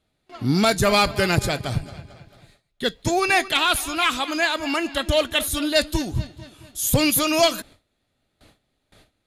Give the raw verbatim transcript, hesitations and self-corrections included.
मैं जवाब देना चाहता हूं कि तूने कहा सुना हमने, अब मन टटोल कर सुन ले तू। सुन सुन वो